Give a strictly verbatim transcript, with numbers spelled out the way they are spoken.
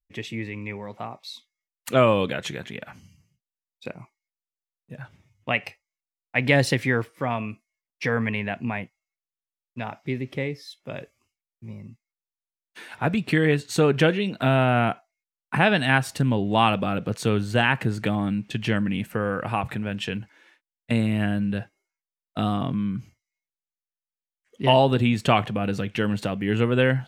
just using New World hops. Oh, gotcha, gotcha, yeah. So, yeah. Like, I guess if you're from Germany, that might not be the case, but I mean, I'd be curious. So, judging, uh, I haven't asked him a lot about it, but so Zach has gone to Germany for a hop convention, and um, yeah. all that he's talked about is like German style beers over there.